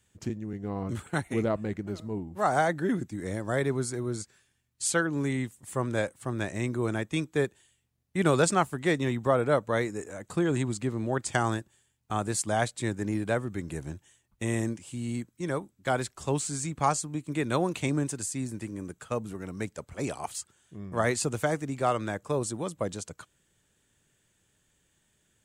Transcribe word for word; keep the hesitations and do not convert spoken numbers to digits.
continuing on right. without making this move. Right, I agree with you, Ant. Right, it was it was certainly from that from that angle, and I think that you know let's not forget. You know, you brought it up, right? That, uh, clearly, he was given more talent uh, this last year than he had ever been given, and he you know got as close as he possibly can get. No one came into the season thinking the Cubs were going to make the playoffs, mm. right? So the fact that he got him that close, it was by just a